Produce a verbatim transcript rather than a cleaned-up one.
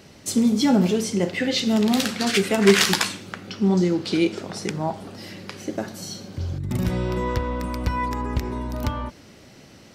Ce midi, on a mangé aussi de la purée chez maman, donc là, je vais faire des frites. Tout le monde est ok, forcément. C'est parti.